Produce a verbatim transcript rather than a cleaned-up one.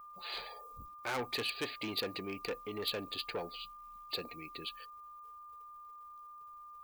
outer's fifteen centimetres, inner centre's twelve centimetres.